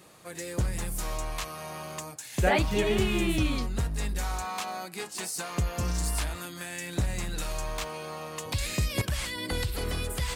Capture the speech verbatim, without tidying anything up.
Daiquiri.